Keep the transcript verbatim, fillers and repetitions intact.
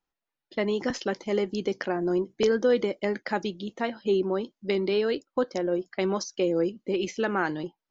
Plenigas la televidekranojn bildoj de elkavigitaj hejmoj, vendejoj, hoteloj kaj moskeoj de islamanoj.